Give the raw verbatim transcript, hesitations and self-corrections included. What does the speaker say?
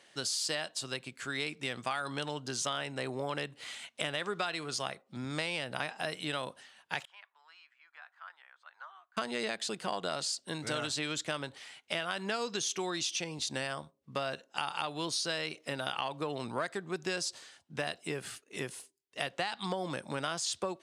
the set so they could create the environmental design they wanted. And everybody was like, man, I, I you know, I can't believe you got Kanye. I was like, no, Kanye actually called us and told yeah. us he was coming. And I know the story's changed now, but I, I will say, and I'll go on record with this, that if, if at that moment when I spoke